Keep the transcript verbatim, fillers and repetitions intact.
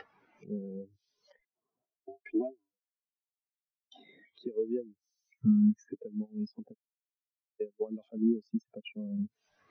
Euh, puis voilà. Qui reviennent. Euh, c'est tellement, ils sont tellement, et loin de leur famille aussi, c'est pas toujours, euh,